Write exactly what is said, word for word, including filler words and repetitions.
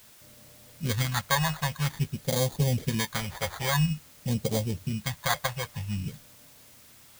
Los hematomas son clasificados según su localización entre las distintas capas de tejido.